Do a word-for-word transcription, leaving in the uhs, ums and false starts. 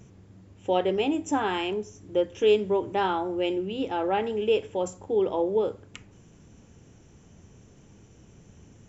for the many times the train broke down when we are running late for school or work